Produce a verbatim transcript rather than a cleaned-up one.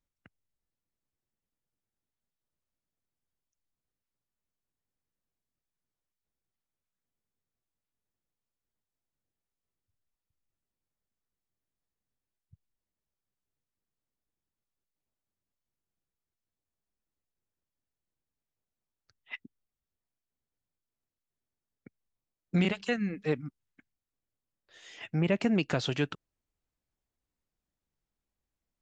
Mira que en, eh, mira que en mi caso yo